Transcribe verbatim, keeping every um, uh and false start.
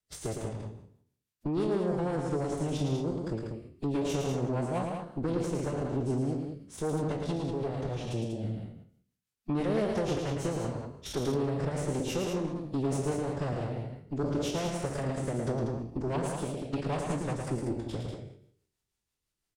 Все-таки. Нина улыбалась белоснежной улыбкой, ее черные глаза были всегда подведены, словно такими были от рождения. Мирея тоже хотела, чтобы не накрасили черным ее сделала карие, будто чай в стакане со льдом, глазки и красной краской губки.